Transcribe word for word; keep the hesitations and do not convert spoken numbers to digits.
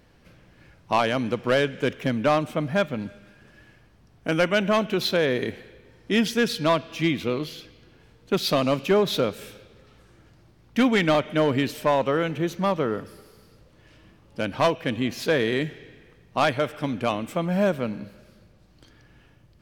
I am the bread that came down from heaven. And they went on to say, Is this not Jesus, the son of Joseph? Do we not know his father and his mother? Then how can he say, I have come down from heaven?